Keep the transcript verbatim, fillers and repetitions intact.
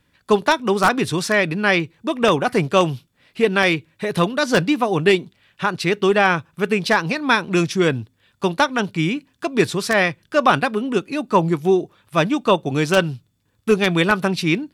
Công tác đấu giá biển số xe đến nay bước đầu đã thành công. Hiện nay, hệ thống đã dần đi vào ổn định, hạn chế tối đa về tình trạng nghẽn mạng đường truyền. Công tác đăng ký, cấp biển số xe cơ bản đáp ứng được yêu cầu nghiệp vụ và nhu cầu của người dân. Từ ngày mười lăm tháng chín,